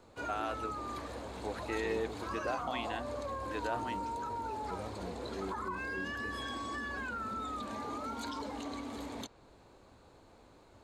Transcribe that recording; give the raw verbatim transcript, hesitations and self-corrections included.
Porque podia dar ruim, né? Podia dar ruim. Podia dar ruim. Eu, eu, eu, eu